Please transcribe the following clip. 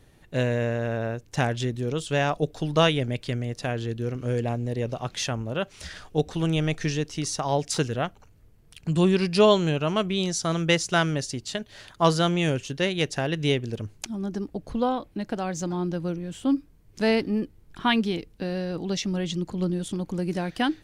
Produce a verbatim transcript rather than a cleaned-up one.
e, tercih ediyoruz veya okulda yemek yemeyi tercih ediyorum öğlenleri ya da akşamları. Okulun yemek ücreti ise altı lira. Doyurucu olmuyor ama bir insanın beslenmesi için azami ölçüde yeterli diyebilirim. Anladım. Okula ne kadar zamanda varıyorsun ve hangi e, ulaşım aracını kullanıyorsun okula giderken?